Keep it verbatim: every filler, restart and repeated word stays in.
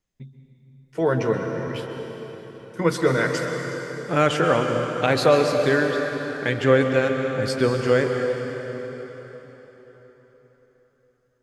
For enjoyment, of course. Who wants to go next? Uh, sure, I'll go. I saw this in theaters. I enjoyed it then. I still enjoy it.